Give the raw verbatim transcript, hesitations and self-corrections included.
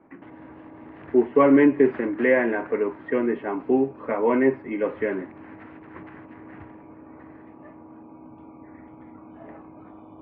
Usualmente se emplea en la producción de shampoo, jabones y lociones.